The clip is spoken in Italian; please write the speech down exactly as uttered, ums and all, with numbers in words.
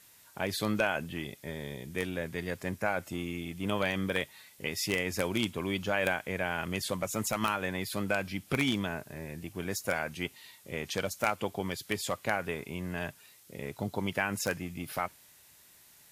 ai sondaggi eh, del, degli attentati di novembre eh, si è esaurito. Lui già era, era messo abbastanza male nei sondaggi prima eh, di quelle stragi, eh, c'era stato, come spesso accade, in eh, concomitanza di, di fatti